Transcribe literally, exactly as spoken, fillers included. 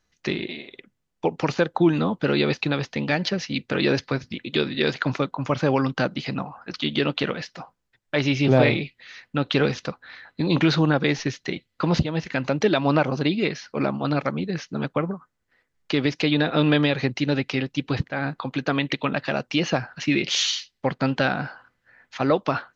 este, por, por ser cool, ¿no? Pero ya ves que una vez te enganchas y, pero ya después, di- yo, yo así con, fue- con fuerza de voluntad dije, no, es que yo no quiero esto. Ahí sí, sí Claro. fue, no quiero esto. In- Incluso una vez, este, ¿cómo se llama ese cantante? La Mona Rodríguez o la Mona Ramírez, no me acuerdo. Que ves que hay una, un meme argentino de que el tipo está completamente con la cara tiesa, así de por tanta falopa.